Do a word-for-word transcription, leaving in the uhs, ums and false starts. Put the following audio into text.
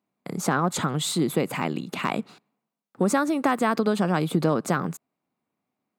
想要尝试，所以才离开。我相信大家多多少少也许都有这样子